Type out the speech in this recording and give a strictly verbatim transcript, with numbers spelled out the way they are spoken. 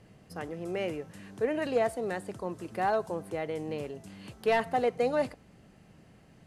años y medio, pero en realidad se me hace complicado confiar en él, que hasta le tengo